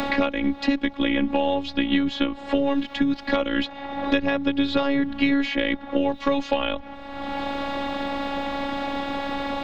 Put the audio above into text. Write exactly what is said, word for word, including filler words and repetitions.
Cutting typically involves the use of formed tooth cutters that have the desired gear shape or profile.